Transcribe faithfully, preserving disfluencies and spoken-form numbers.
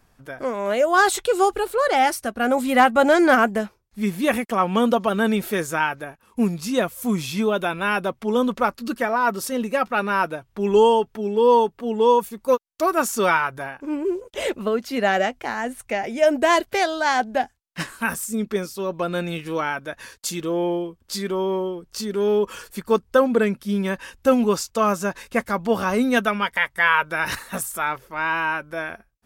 Hum, eu acho que vou pra floresta, pra não virar bananada. Vivia reclamando a banana enfesada. Um dia fugiu a danada, pulando pra tudo que é lado, sem ligar pra nada. Pulou, pulou, pulou, ficou toda suada. Hum, vou tirar a casca e andar pelada. Assim pensou a banana enjoada. Tirou, tirou, tirou. Ficou tão branquinha, tão gostosa, que acabou rainha da macacada. Safada.